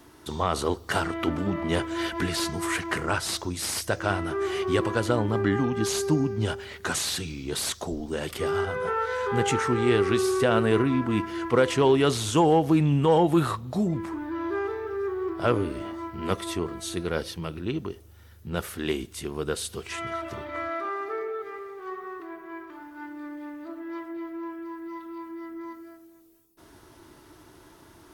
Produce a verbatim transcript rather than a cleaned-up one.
Смазал карту будня, плеснувши краску из стакана. Я показал на блюде студня косые скулы океана. На чешуе жестяной рыбы прочел я зовы новых губ. А вы ноктюрн сыграть могли бы на флейте водосточных труб?